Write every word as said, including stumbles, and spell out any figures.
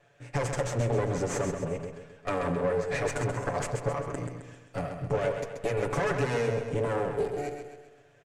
has touched legal levels at some point, um, or has come across the property. Uh, but in the card game, you know,